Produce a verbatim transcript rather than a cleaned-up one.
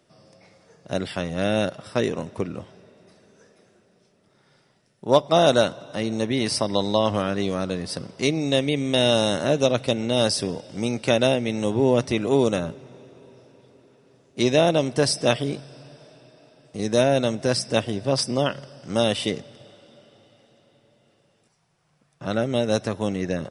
الحياء خير كله. وقال أي النبي صلى الله عليه وعلى وسلم: إن مما أدرك الناس من كلام النبوة الأولى إذا لم تستحي إذا لم تستحي فاصنع ما شئت. على ماذا تكون إذا